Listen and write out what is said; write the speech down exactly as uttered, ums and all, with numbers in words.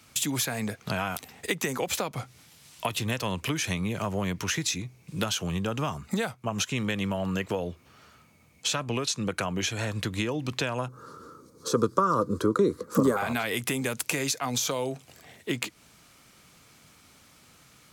bestuur zijnde. Nou ja, ik denk opstappen. Als je net aan het plus hing, je won je positie, dan zou je dat doen. Ja. Maar misschien ben die man ik wel sabelutsen bij Cambuur. Ze hebben natuurlijk geld betalen. Ze bepalen het natuurlijk ik. Ja, nou, ik denk dat Kees Anso, ik